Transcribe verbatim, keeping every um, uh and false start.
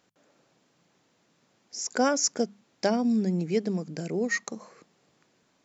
сказка там на неведомых дорожках